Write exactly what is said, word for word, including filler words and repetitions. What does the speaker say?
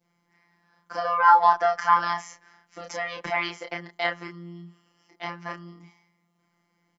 Colora watercolors, Futuri Paris and Evan, Evan.